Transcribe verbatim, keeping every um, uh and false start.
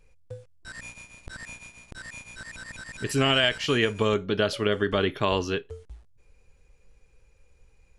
It's not actually a bug, but that's what everybody calls it.